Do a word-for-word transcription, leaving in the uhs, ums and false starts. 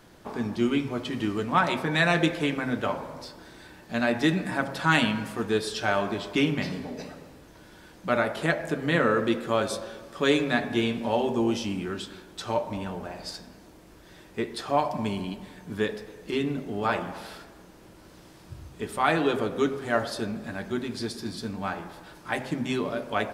and doing what you do in life. And then I became an adult, and I didn't have time for this childish game anymore. But I kept the mirror because playing that game all those years taught me a lesson. It taught me that in life, if I live a good person and a good existence in life, I can be like